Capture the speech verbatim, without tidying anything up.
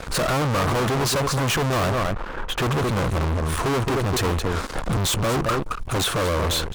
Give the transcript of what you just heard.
Sir Aylmer, holding the sacrificial knife, stood looking at them, full of dignity, and spoke as follows.